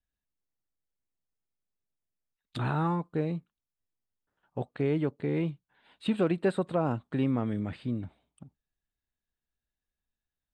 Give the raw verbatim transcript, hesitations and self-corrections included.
Ah, ok, ok, ok. Sí, pues ahorita es otra clima, me imagino.